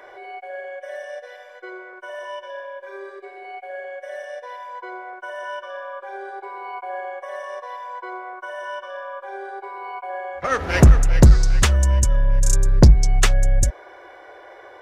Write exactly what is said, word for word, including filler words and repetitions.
Perfect. Perfect.